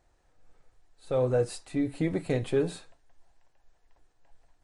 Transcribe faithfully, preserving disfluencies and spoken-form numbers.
So that's two cubic inches